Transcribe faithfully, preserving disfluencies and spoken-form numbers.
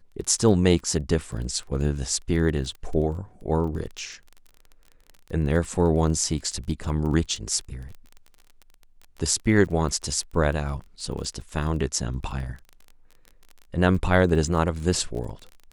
it still makes a difference whether the spirit is poor or rich, and therefore one seeks to become rich in spirit. The spirit wants to spread out so as to found its empire, an empire that is not of this world,